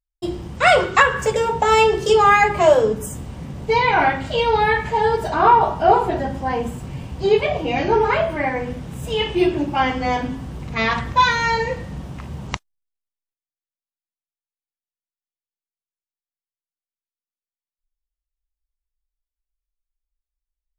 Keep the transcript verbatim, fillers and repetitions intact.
I'm out to go find Q R codes. There are Q R codes all over the place, even here in the library. See if you can find them. Have fun!